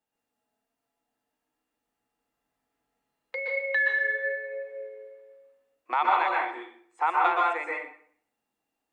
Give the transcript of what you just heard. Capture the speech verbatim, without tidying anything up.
まもなくさんばん線